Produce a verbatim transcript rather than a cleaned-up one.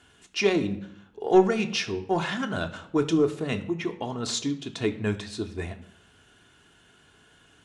Jane, or Rachel, or Hannah were to offend, would your honour stoop to take notice of them?